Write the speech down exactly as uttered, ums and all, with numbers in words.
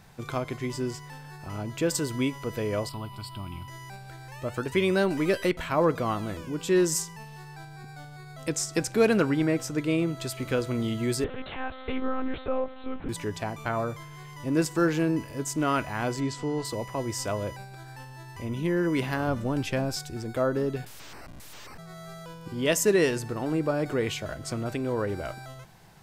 of cockatrices, uh, just as weak, but they also like to stone you. But for defeating them, we get a power gauntlet, which is it's it's good in the remakes of the game, just because when you use it, cast saber on yourself, so boost your attack power. In this version, it's not as useful, so I'll probably sell it. And here we have one chest. Is it guarded? Yes, it is, but only by a gray shark, so nothing to worry about.